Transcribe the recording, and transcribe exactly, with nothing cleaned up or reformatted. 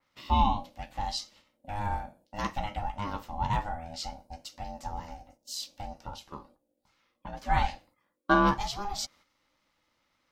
halt because you're not going to do it now for whatever reason. It's been delayed. It's been postponed. Number three, uh, I just want to